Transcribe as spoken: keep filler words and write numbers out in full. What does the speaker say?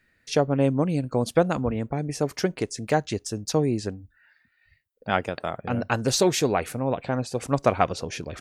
job and earn money and go and spend that money and buy myself trinkets and gadgets and toys and I get that, yeah. and and the social life and all that kind of stuff. Not that I have a social life.